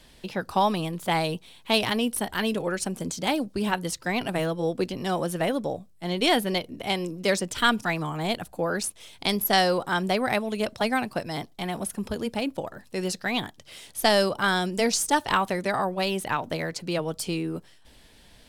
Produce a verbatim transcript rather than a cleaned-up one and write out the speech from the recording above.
make her call me and say, hey, I need some, I need to order something today. We have this grant available. We didn't know it was available. And it is. And it, and there's a time frame on it, of course. And so um, they were able to get playground equipment, and it was completely paid for through this grant. So um, there's stuff out there. There are ways out there to be able to